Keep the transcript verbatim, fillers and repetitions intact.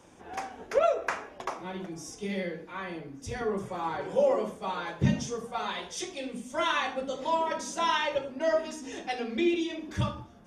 Not even scared, I am terrified, horrified, petrified, chicken fried with a large side of nervous and a medium cup